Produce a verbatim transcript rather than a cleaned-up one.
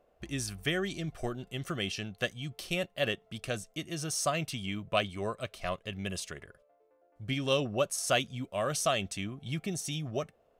is very important information that you can't edit because it is assigned to you by your account administrator. Below what site you are assigned to, you can see what